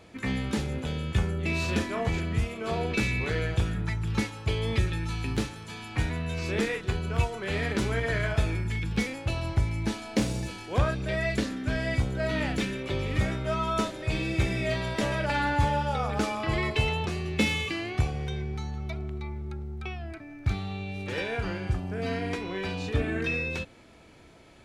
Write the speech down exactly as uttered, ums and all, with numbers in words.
He said, don't you be no square. Said you know me anywhere. What makes you think that you know me at all? Everything we cherish